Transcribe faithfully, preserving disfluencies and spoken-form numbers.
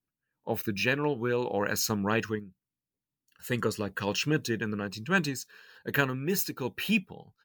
of the general will, or as some right-wing thinkers like Carl Schmitt did in the nineteen twenties, a kind of mystical people